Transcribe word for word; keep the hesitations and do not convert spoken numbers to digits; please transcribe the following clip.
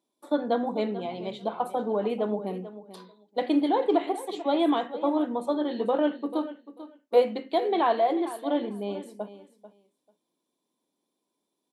أصلًا ده مهم، يعني ماشي ده حصل هو ليه ده مهم، لكن دلوقتي باحس شوية مع التطوّر المصادر اللي برّه الكتب بقت بتكمّل على الأقل الصورة للناس ف